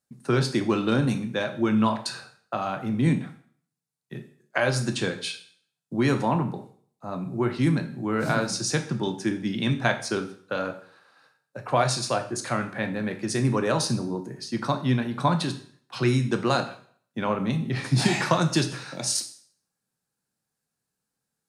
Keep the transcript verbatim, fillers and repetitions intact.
firstly, we're learning that we're not uh, immune. It, as the church, we are vulnerable. Um, we're human. We're mm-hmm. as susceptible to the impacts of uh, a crisis like this current pandemic as anybody else in the world is. You can't, you know, you can't just plead the blood. You know what I mean? You, you can't just